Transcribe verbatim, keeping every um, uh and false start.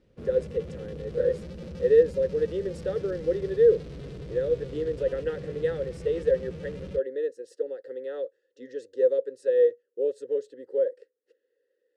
It does take time. It does. It is like when a demon's stubborn, what are you going to do? You know, the demon's like, I'm not coming out, and it stays there, and you're praying for thirty minutes, and it's still not coming out. Do you just give up and say, well, it's supposed to be quick?